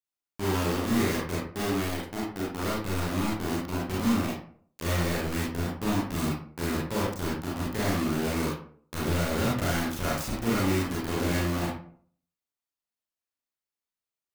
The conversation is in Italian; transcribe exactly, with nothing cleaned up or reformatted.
Sicuramente dovremmo